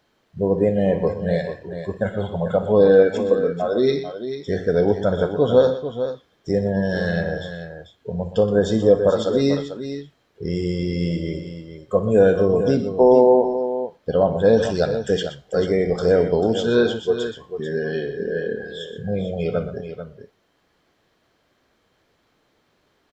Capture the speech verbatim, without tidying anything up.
Luego tiene, pues, tiene, pues tienes cosas como el campo de fútbol del Madrid, si es que te gustan esas cosas. Tienes un montón de sitios para salir y comida de todo tipo. Pero vamos, es gigantesco. Hay que coger autobuses, coches, porque es muy, muy grande, muy grande.